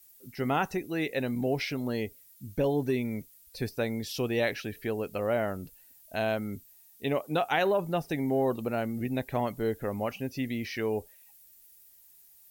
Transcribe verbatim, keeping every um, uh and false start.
dramatically and emotionally building to things so they actually feel that they're earned. Um, you know, no, I love nothing more than when I'm reading a comic book or I'm watching a T V show